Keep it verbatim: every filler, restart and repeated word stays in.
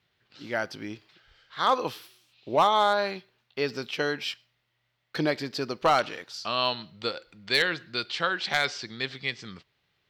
You got to be. How the... F- why is the church connected to the projects? Um, the there's the church has significance in the